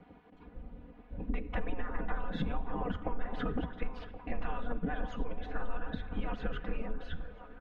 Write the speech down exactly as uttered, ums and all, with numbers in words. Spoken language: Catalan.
Dictamina en relació amb els convenis subscrits entre les empreses subministradores i els seus clients.